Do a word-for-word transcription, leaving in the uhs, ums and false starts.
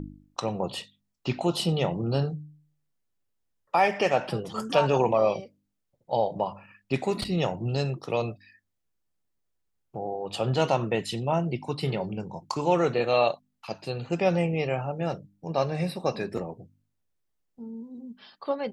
그런 거지. 니코틴이 없는 빨대 같은 거, 극단적으로 말하면, 전자담배. 어, 막, 니코틴이 없는 그런, 뭐, 전자담배지만 니코틴이 응, 없는 거. 그거를 내가 같은 흡연 행위를 하면, 어, 나는 해소가 응. 되더라고. 음, 그러면